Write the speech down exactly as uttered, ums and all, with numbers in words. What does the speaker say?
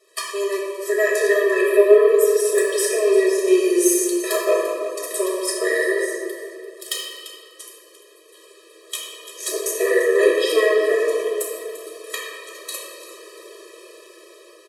And I forgot to run my photos, so I'm just going to use these pop-up foam squares. So it's there right here.